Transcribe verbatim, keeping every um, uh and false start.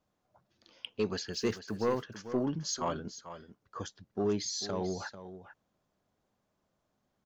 It was as if the world had fallen silent because the boy's soul